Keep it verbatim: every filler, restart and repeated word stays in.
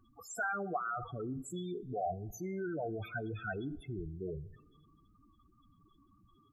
學生話佢知黃珠路係喺屯門。